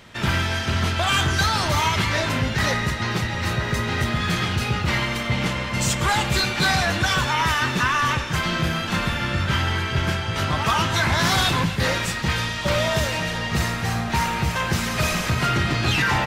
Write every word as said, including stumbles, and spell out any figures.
But I know I've been bit, scratching day and night. I'm about to have a fit.